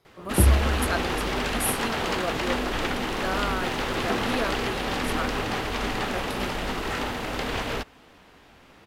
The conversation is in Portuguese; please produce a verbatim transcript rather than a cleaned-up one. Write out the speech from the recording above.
Emoções, sabe, eu sempre preciso abrir a oportunidade, poder abrir a mente, sabe, pra que